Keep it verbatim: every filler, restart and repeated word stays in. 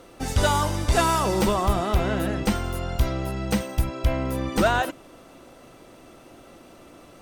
Stone Cowboy.